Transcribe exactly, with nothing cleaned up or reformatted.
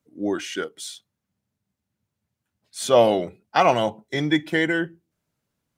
warships. So I don't know. Indicator.